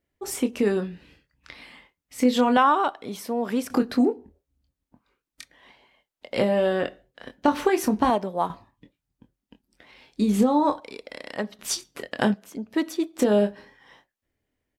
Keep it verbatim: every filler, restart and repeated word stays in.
C'est que ces gens-là, ils sont risque tout. Euh, parfois, ils sont pas adroits. Ils ont un petit, un, une petite... Euh,